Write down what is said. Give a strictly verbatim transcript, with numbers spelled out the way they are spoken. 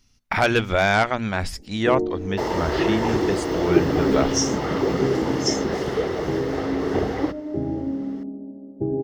Alle waren maskiert und mit Maschinenpistolen bewaffnet.